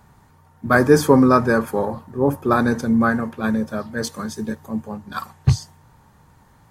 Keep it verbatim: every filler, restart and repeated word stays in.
By this formula, therefore, dwarf planet and minor planet are best considered compound nouns.